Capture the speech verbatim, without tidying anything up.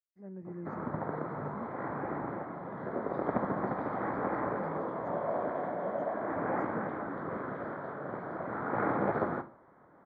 الذي ليس